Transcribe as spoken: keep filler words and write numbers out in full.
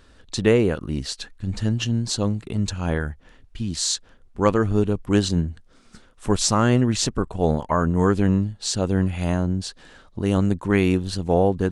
Today, at least, contention sunk entire, peace, brotherhood uprisen. For sign reciprocal our northern, southern hands lay on the graves of all dead